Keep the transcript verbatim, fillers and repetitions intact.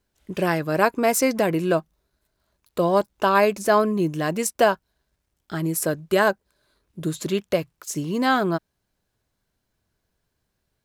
ड्रायव्हराक message धाडिल्लो, तो तायट जावन न्हिदला दिसता आनी सद्याक दुसरी टॅक्सीय ना हांगां.